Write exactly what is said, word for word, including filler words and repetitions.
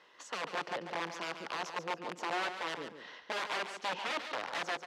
Software-Patentbonus ausgehoben und sauer werden. Mehr als die Hälfte, also